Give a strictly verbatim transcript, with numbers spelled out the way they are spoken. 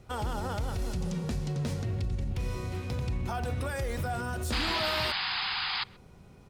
How to play that you are.